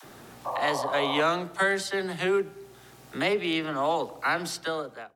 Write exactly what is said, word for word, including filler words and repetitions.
As a young person who, maybe even old, I'm still at that.